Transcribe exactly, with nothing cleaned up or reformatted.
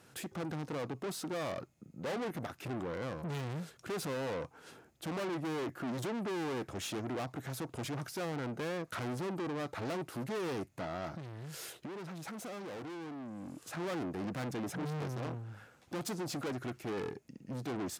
투입한다 하더라도 버스가 너무 이렇게 막히는 거예요. 네. 그래서 정말 이게 그 이 정도의 도시에 그리고 앞으로 계속 도시가 확장하는데 간선도로가 달랑 두 개 있다. 네. 이거는 사실 상상하기 어려운 상황인데 일반적인 상식에서 음. 어쨌든 지금까지 그렇게 유지되고 있습니다.